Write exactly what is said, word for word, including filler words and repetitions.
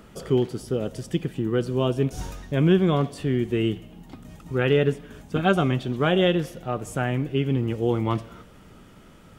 It's cool to, uh, to stick a few reservoirs in. Now moving on to the radiators. So as I mentioned, radiators are the same even in your all-in-ones.